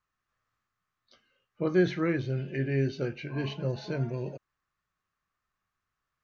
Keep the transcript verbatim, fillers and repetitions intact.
For this reason, it is a traditional symbol of